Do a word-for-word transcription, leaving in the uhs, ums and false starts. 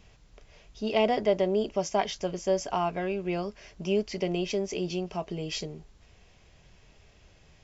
he added that the need for such services are very real due to the nation's ageing population